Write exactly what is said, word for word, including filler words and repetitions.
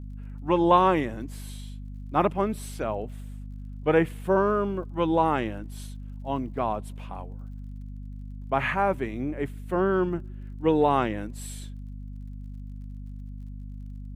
reliance, not upon self, but a firm reliance on God's power. By having a firm reliance,